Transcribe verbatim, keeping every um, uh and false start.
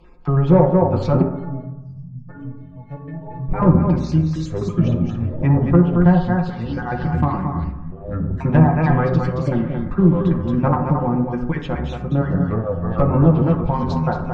The result of the study found to seek solutions in the first passage that I could find. And that, to my disappointment, proved to be not the one with which I was familiar, but another upon its path.